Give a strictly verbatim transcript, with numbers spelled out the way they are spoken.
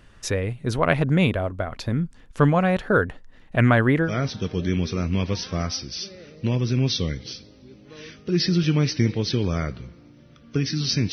say is what I had made out about him from what I had heard, and my reader... Fácil para poder mostrar novas faces, novas emoções. Preciso de mais tempo ao seu lado. Preciso sentir